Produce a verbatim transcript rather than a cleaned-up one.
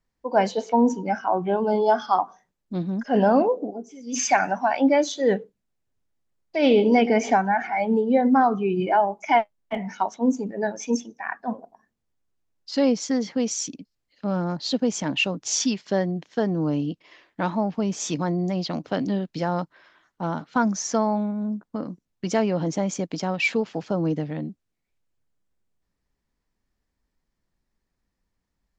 不管是风景也好，人文也好，嗯哼。可能我自己想的话，应该是被那个小男孩宁愿冒雨也要看好风景的那种心情打动了吧。所以是会喜，呃，是会享受气氛氛围，然后会喜欢那种氛，就是比较呃放松，或比较有很像一些比较舒服氛围的人。